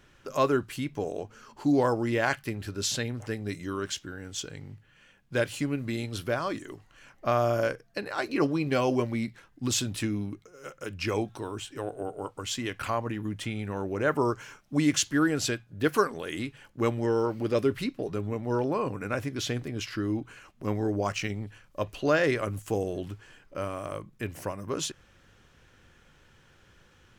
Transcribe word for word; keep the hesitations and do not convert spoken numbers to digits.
other people who are reacting to the same thing that you're experiencing that human beings value. Uh, and, I, you know, we know when we listen to a joke or, or, or, or see a comedy routine or whatever, we experience it differently when we're with other people than when we're alone. And I think the same thing is true when we're watching a play unfold uh, in front of us.